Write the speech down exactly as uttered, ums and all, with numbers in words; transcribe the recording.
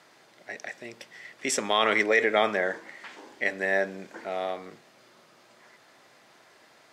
I, I think, piece of mono. He laid it on there, and then um,